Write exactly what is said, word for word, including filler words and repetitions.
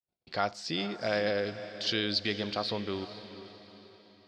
aplikacji, e, czy z biegiem czasu on był